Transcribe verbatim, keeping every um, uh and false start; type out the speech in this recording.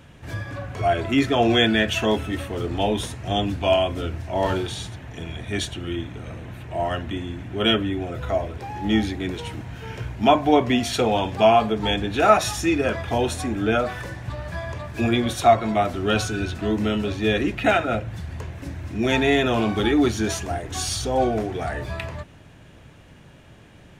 Like, he's gonna win that trophy for the most unbothered artist in the history of R and B, whatever you want to call it, the music industry. My boy be so unbothered, man. Did y'all see that post he left when he was talking about the rest of his group members? Yeah, he kind of went in on them, but it was just like so like